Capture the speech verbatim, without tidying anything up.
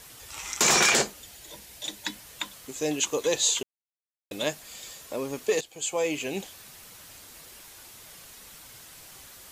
We've then just got this in there, and with a bit of persuasion